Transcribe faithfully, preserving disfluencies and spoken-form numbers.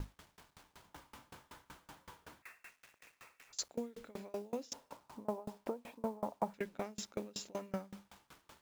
сколько волос на восточного африканского слона